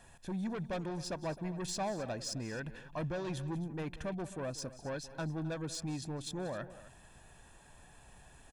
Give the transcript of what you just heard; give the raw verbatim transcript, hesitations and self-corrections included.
So you would bundle us up like we were solid, I sneered. Our bellies wouldn't make trouble for us, of course, and we'll never sneeze nor snore.